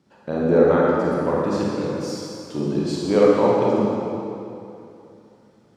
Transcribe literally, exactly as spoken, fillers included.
and they're active participants to this. We are talking